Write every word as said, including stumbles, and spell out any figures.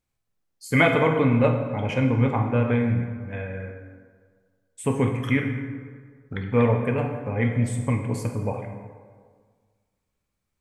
سمعت برضو ان ده علشان دمياط عندها باين آه، سفن كتير وتجاره وكده، فيمكن السفن تتوسع في البحر.